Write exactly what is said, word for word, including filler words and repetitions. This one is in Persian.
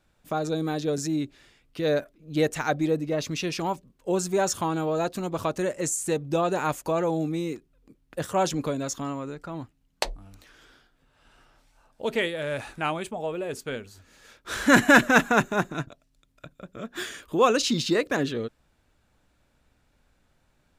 فضای مجازی که یه تعبیر دیگهش میشه شما عضوی از خانواده‌تون رو به خاطر استبداد افکار عمومی اخراج میکنید از خانواده. کامان اوکی، نمایش مقابل اسپرز. خب حالا شیش یک نشد.